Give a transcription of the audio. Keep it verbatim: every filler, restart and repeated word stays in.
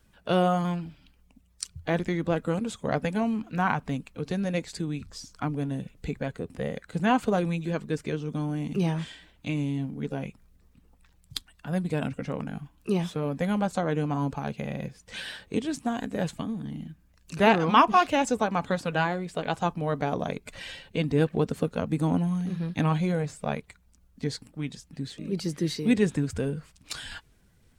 Um, Addict thirty Black Girl underscore. I think I'm not. I think within the next two weeks, I'm gonna pick back up that because now I feel like me and you have a good schedule going. Yeah, and we like. I think we got it under control now. Yeah. So I think I'm about to start right doing my own podcast. It's just not that fun. That cool. My podcast is like my personal diaries. Like I talk more about like in depth what the fuck I'll be going on, mm-hmm. and on here it's like just we just do shit. We just do shit. We just do stuff.